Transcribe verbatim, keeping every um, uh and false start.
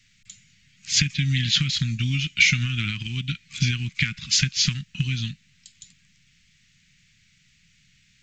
sept mille soixante-douze, chemin de la Rôde, zéro quatre sept cents, Oraison.